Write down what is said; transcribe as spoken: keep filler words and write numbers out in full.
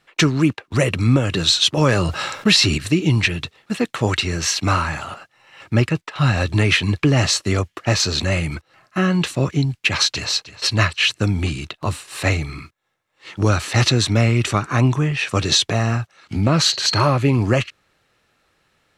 to reap red murder's spoil, receive the injured with a courtier's smile, make a tired nation bless the oppressor's name, and for injustice snatch the meed of fame. Were fetters made for anguish, for despair, must starving wretch